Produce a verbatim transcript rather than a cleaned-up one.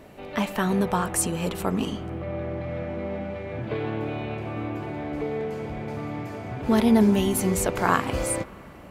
I found the box you hid for me. What an amazing surprise.